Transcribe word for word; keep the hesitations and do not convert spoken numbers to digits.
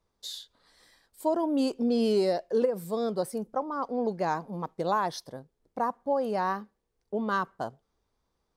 foram me, me levando assim para um lugar, uma pilastra, para apoiar o mapa.